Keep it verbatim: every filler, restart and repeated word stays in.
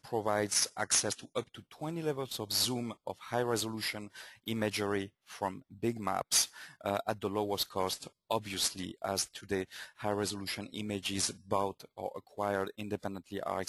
provides access to up to twenty levels of zoom of high-resolution imagery from big maps uh, at the lowest cost, obviously, as today high-resolution images bought or acquired independently are